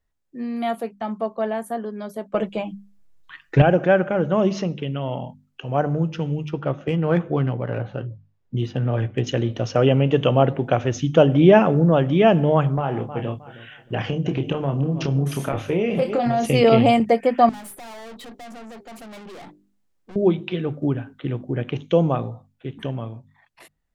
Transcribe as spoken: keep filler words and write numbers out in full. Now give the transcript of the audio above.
Me afecta un poco la salud, no sé por qué. Claro, claro, claro. No, dicen que no, tomar mucho, mucho café no es bueno para la salud, dicen los especialistas. O sea, obviamente tomar tu cafecito al día, uno al día, no es malo, pero la gente que toma mucho, mucho café, He dicen conocido que, gente que toma hasta ocho tazas de café en el día. uy, qué locura, qué locura, qué estómago, qué estómago.